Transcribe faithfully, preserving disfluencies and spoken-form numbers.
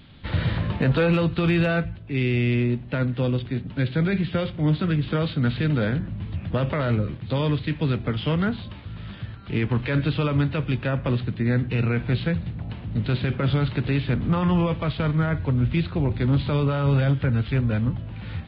Entonces la autoridad, eh, tanto a los que estén registrados como no estén registrados en Hacienda, ¿eh? va para lo, todos los tipos de personas, eh, porque antes solamente aplicaba para los que tenían R F C. Entonces hay personas que te dicen, no, no me va a pasar nada con el fisco porque no he estado dado de alta en Hacienda, ¿no?